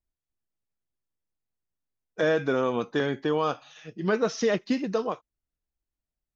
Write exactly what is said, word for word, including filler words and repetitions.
É drama, tem, tem uma. e- Mas assim, aqui ele dá uma